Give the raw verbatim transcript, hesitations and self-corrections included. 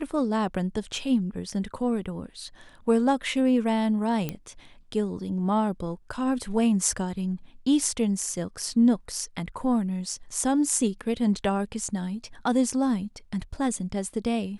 wonderful labyrinth of chambers and corridors, where luxury ran riot, gilding, marble, carved wainscoting, eastern silks, nooks and corners, some secret and dark as night, others light and pleasant as the day.